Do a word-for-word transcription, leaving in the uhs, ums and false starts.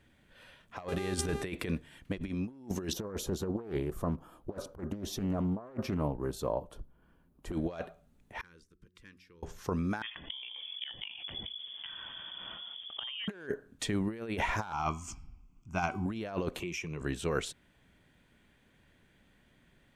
How it is that they can maybe move resources away from what's producing a marginal result to what has the potential for mass. To really have that reallocation of resources.